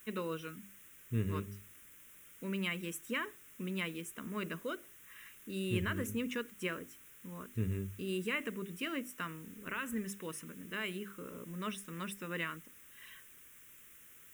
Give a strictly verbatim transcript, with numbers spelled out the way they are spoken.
не должен. Угу. Вот. У меня есть я, у меня есть там мой доход, и угу. надо с ним что-то делать. Вот. Угу. И я это буду делать там разными способами, да, их множество-множество вариантов.